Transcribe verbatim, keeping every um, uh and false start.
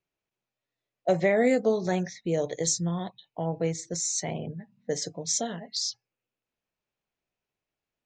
A variable length field is not always the same physical size.